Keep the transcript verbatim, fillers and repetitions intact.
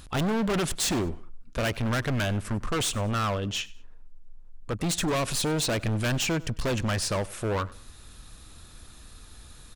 I know but of two that I can recommend from personal knowledge, but these two officers I can venture to pledge myself for.